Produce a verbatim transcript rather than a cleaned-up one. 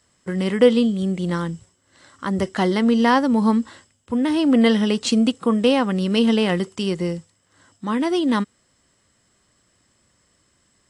ஒரு நெருடலில் நீந்தினான். அந்த கள்ளமில்லாத முகம் புன்னகை மின்னல்களை சிந்திக்கொண்டே அவன் இமைகளை அழுத்தியது. மனதை நம்